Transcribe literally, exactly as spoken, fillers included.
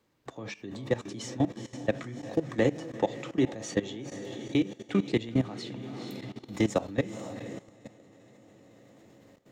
Approche de divertissement la plus complète pour tous les passagers et toutes les générations. Désormais,